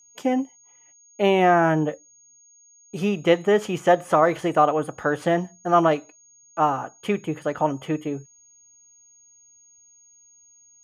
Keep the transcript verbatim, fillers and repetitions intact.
and he did this. He said sorry because he thought it was a person, and I'm like, uh, Tutu, because I called him Tutu.